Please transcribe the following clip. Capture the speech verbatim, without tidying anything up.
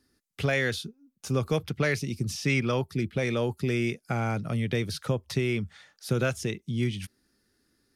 players to look up to, players that you can see locally, play locally and on your Davis Cup team. So that's a huge